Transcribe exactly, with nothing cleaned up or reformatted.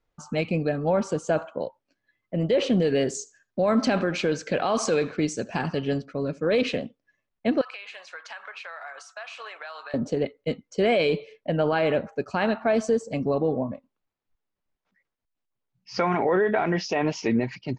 making them more susceptible. In addition to this, warm temperatures could also increase the pathogen's proliferation. Implications for temperature are especially relevant today in the light of the climate crisis and global warming. So in order to understand the significance